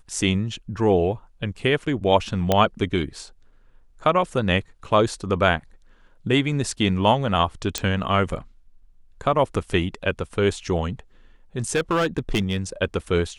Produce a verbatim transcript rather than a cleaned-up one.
singe, draw, and carefully wash and wipe the goose. Cut off the neck close to the back, leaving the skin long enough to turn over. Cut off the feet at the first joint and separate the pinions at the first